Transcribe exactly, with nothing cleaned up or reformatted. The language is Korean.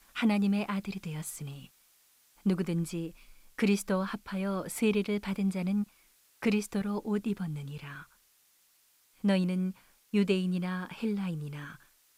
하나님의 아들이 되었으니 누구든지 그리스도와 합하여 세례를 받은 자는 그리스도로 옷 입었느니라. 너희는 유대인이나 헬라인이나